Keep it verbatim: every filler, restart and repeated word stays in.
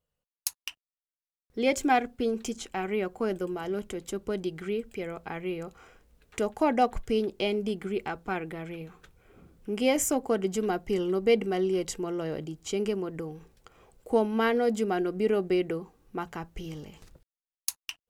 Liet mar piny tich ariyo koidho malo to chopo digri piero ariyo to kodok piny en digri apar gariyo. Ngeso kod Jumapil nobed maliet moloyo odiechienge modong'. Kuom mano jumano biro bedo maka pile.